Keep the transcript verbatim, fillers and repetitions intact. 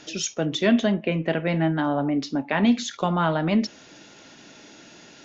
suspensions en què intervenen elements mecànics com a elements